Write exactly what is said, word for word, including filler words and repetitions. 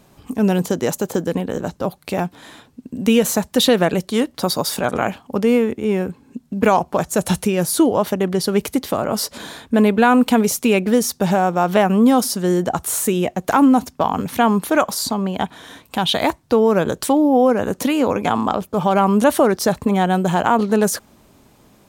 under den tidigaste tiden i livet. Och eh, det sätter sig väldigt djupt hos oss föräldrar. Och det är ju bra på ett sätt att det är så, för det blir så viktigt för oss. Men ibland kan vi stegvis behöva vänja oss vid att se ett annat barn framför oss som är kanske ett år eller två år eller tre år gammalt och har andra förutsättningar än det här alldeles